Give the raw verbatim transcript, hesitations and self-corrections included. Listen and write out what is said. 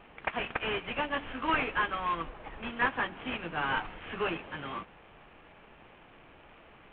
はい、えー、時間がすごい、あの皆さんチームがすごいあの